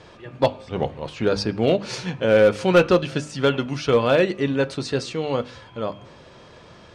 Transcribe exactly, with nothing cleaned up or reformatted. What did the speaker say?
Bon, c'est bon. Alors celui-là, c'est bon. Euh, fondateur du festival de bouche à oreille et de l'association. Euh, alors.